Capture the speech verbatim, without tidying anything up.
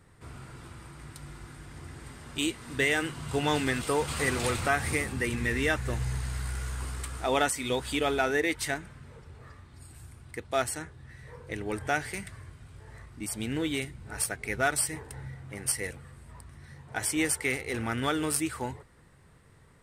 Y vean cómo aumentó el voltaje de inmediato. Ahora si lo giro a la derecha, ¿qué pasa? El voltaje disminuye hasta quedarse en cero. Así es que el manual nos dijo